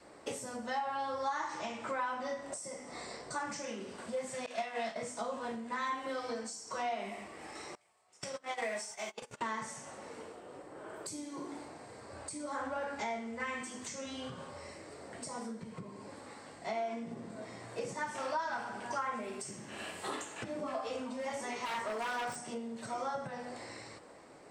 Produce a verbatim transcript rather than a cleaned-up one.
It's a very large and crowded country. This area is over nine million square kilometers and it has two hundred ninety-three thousand people. And it has a lot of climate. People in U S A have a lot of skin color, but